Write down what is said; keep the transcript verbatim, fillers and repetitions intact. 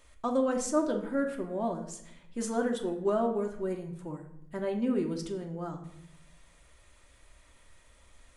Although I seldom heard from Wallace, his letters were well worth waiting for, and I knew he was doing well.